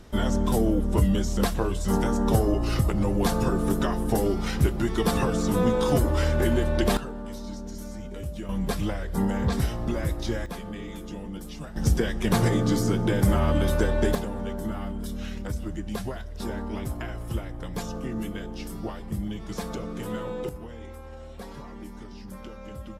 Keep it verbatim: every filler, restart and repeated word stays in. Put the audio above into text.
That's cold for missing persons, that's cold, but no one's perfect, I fold. The bigger person, we cool. They lift the curtains just to see a young black man. Blackjack and age on the track, stacking pages of that knowledge that they don't acknowledge. That's wiggity whack jack like Aflac. I'm screaming at you while you niggas ducking out the way. Probably cause you ducking through